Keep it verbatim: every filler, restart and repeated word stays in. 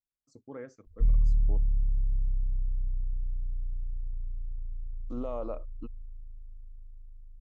بس كوره ياسر ابراهيم، انا بس كوره. لا لا